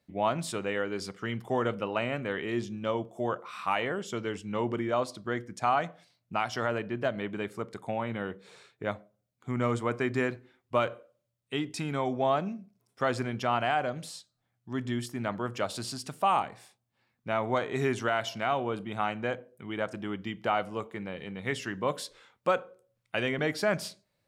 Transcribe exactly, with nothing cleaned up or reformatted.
one. So they are the Supreme Court of the land. There is no court higher. So there's nobody else to break the tie. Not sure how they did that. Maybe they flipped a coin or, yeah, who knows what they did. But eighteen oh one, President John Adams reduced the number of justices to five. Now, what his rationale was behind it, we'd have to do a deep dive look in the in the history books, but I think it makes sense.